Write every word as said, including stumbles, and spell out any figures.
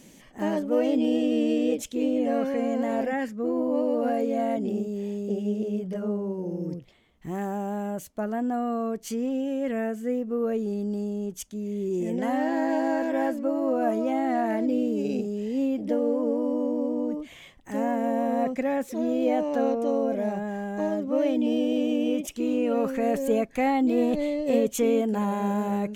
Разбойнички, ох и на разбоя не идут. А с полночи разбойнички на разбоя не идут. А к рассвету разбойнички, ох, все конечина.